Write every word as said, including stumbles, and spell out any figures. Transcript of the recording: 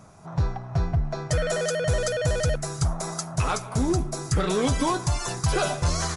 Aku berlutut.